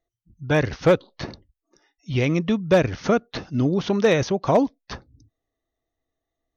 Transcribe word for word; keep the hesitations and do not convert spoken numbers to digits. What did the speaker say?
Bärfött. Gäng du bärfött, nå som det är så kallt?